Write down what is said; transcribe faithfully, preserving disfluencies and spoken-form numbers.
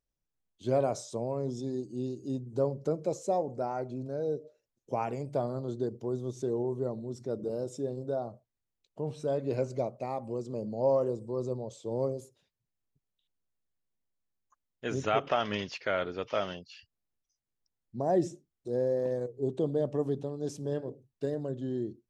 gerações e, e, e dão tanta saudade, né? Quarenta anos depois você ouve a música dessa e ainda consegue resgatar boas memórias, boas emoções. Muito. Exatamente, cara, exatamente. Mas é, eu também aproveitando nesse mesmo tema de